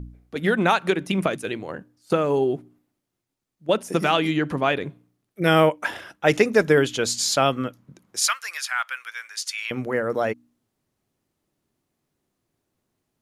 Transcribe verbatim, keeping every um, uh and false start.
but you're not good at team fights anymore. So what's the value you're providing? No, I think that there's just some, something has happened within this team where like,